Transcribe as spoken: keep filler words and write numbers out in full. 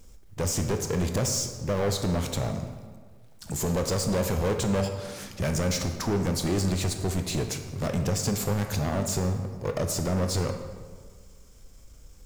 dass sie letztendlich das daraus gemacht haben, wovon Bad Sassendorf ja heute noch ja in seinen Strukturen ganz Wesentliches profitiert. War Ihnen das denn vorher klar, als Sie, als Sie damals